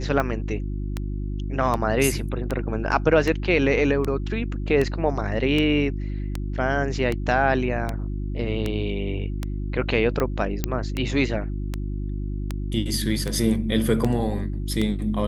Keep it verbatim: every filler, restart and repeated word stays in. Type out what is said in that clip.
solamente. No, Madrid, cien por ciento recomendado. Ah, pero hacer que el, el Eurotrip, que es como Madrid, Francia, Italia, eh, creo que hay otro país más, y Suiza. Y Suiza, sí. Él fue como, sí,